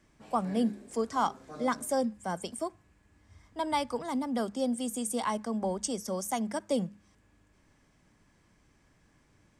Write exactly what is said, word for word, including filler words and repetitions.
Quảng Ninh, Phú Thọ, Lạng Sơn và Vĩnh Phúc. Năm nay cũng là năm đầu tiên vê xê xê i công bố chỉ số xanh cấp tỉnh.